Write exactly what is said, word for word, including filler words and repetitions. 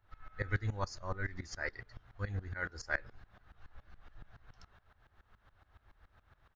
Everything was already decided when we heard the siren.